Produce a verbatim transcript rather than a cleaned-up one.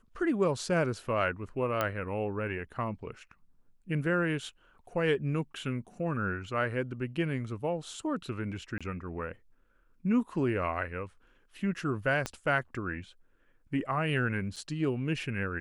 pretty well satisfied with what I had already accomplished. In various quiet nooks and corners I had the beginnings of all sorts of industries underway. Nuclei of future vast factories, the iron and steel missionaries